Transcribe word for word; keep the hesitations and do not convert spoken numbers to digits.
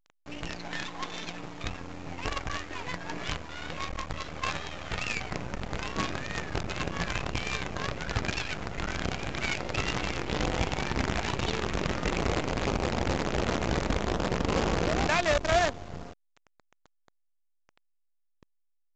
Dale, otra vez.